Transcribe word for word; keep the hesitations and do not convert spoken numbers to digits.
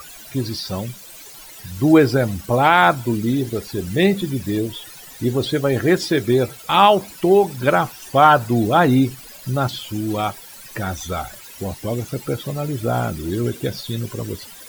aquisição do exemplar do livro A Semente de Deus e você vai receber autografado aí na sua casa. O autógrafo é personalizado, eu é que assino para você.